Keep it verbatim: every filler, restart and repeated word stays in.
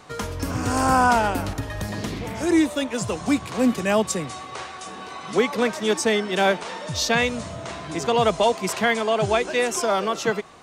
Ah. Who do you think is the weak link in our team? Weak link in your team, you know, Shane, he's got a lot of bulk, he's carrying a lot of weight there, so I'm not sure if he